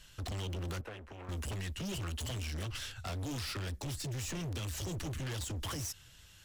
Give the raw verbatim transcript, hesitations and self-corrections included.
Attendant de bataille pour le premier tour, le trente juin. À gauche, la constitution d'un front populaire se presse